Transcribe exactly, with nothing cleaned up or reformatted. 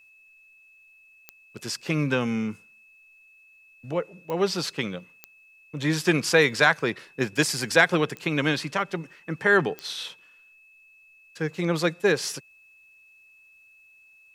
But this kingdom, what, what was this kingdom? Well, Jesus didn't say exactly, this is exactly what the kingdom is. He talked in parables. So the kingdom's like this.